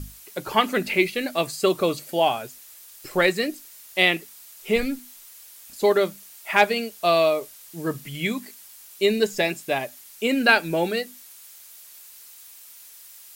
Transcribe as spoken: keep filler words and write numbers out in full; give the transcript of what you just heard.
a confrontation of Silco's flaws present, and him sort of having a rebuke in the sense that in that moment,